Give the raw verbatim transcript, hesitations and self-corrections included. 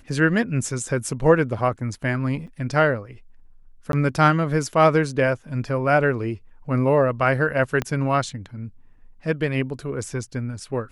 His remittances had supported the Hawkins family entirely, from the time of his father's death until latterly, when Laura, by her efforts in Washington, had been able to assist in this work.